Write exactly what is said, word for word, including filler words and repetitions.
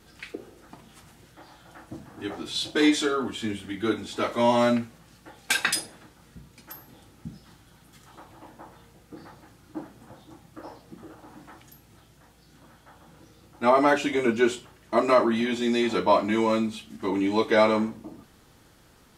You have the spacer, which seems to be good and stuck on. Now I'm actually going to just, I'm not reusing these, I bought new ones, but when you look at them,